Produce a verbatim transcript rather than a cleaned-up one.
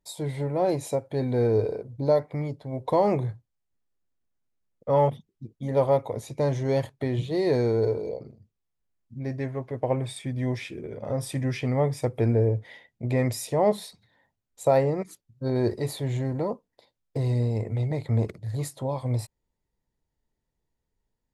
Ce jeu-là, il s'appelle euh, Black Myth Wukong. En- il raconte, c'est un jeu R P G. Euh, il est développé par le studio, chi- un studio chinois qui s'appelle euh, Game Science. Science. Euh, et ce jeu-là, et, mais mec, mais l'histoire, mais